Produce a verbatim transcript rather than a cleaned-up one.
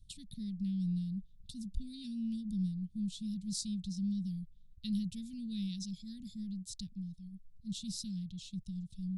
trick heard now and then, to the poor young nobleman whom she had received as a mother, and had driven away as a hard-hearted stepmother, and she sighed as she thought of him.